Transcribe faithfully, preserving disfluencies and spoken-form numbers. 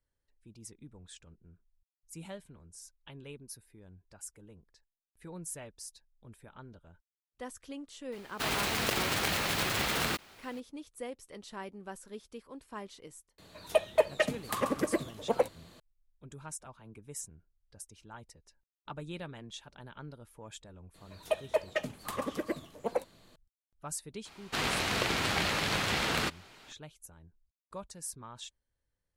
wie diese Übungsstunden. Sie helfen uns, ein Leben zu führen, das gelingt. Für uns selbst und für andere. Das klingt schön, aber warum kann ich nicht selbst entscheiden, was richtig und falsch ist? Natürlich kannst du entscheiden. Und du hast auch ein Gewissen, das dich leitet. Aber jeder Mensch hat eine andere Vorstellung von richtig und falsch. Was für dich gut ist, kann schlecht sein. Gottes Maßstab.